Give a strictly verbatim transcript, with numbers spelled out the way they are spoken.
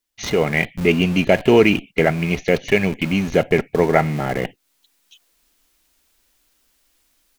degli indicatori che l'amministrazione utilizza per programmare.